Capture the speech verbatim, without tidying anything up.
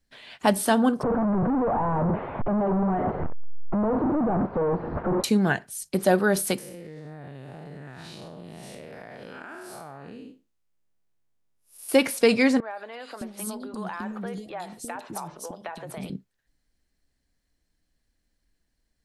Had someone click on the Google ad and they want multiple dumpsters for two months. It's over a six. Six figures in revenue from a single Google ad click? Yes, that's possible. That's a thing.